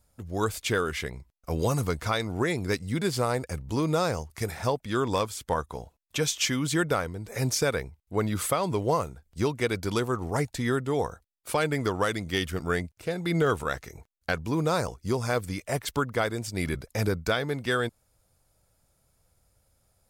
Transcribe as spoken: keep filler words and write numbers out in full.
worth cherishing. A one-of-a-kind ring that you design at Blue Nile can help your love sparkle. Just choose your diamond and setting. When you've found the one, you'll get it delivered right to your door. Finding the right engagement ring can be nerve-wracking. At Blue Nile, you'll have the expert guidance needed and a diamond guarantee.